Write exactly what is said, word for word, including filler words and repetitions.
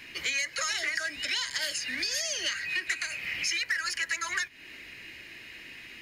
Y entonces... La encontré, es mía. Sí, pero es que tengo una...